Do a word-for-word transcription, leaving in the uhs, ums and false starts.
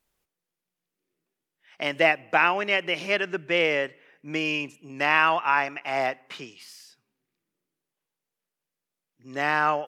And that bowing at the head of the bed means now I'm at peace. Now